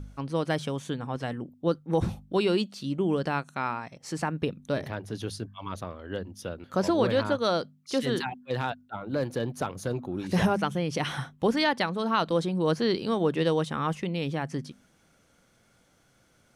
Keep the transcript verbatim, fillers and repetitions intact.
之后再修饰，然后再录。我我我有一集录了大概十三遍。对，你看这就是妈妈桑的认真。可是我觉得这个就是现在为他认真掌声鼓励一下，要掌声一下。不是要讲说他有多辛苦，而是因为我觉得我想要训练一下自己。